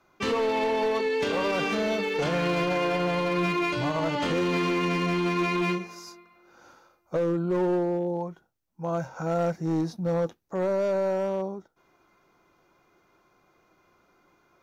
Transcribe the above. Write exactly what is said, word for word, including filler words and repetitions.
Lord, I have found my peace. O Lord, my heart is not proud.